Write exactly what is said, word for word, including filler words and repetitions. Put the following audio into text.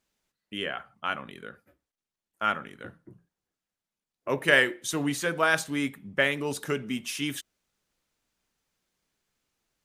Yeah, I don't either. I don't either. Okay, so we said last week Bengals could be Chiefs.